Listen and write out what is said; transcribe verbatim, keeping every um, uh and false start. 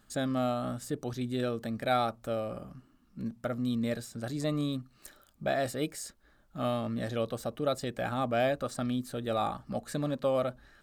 jsem si pořídil tenkrát první N I R S zařízení B S X. Měřilo to saturaci T H B, to samé, co dělá Moxi monitor.